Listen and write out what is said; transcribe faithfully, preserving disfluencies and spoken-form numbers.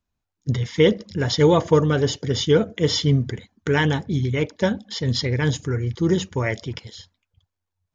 De fet, la seva forma d'expressió és simple, plana i directa, sense grans floritures poètiques.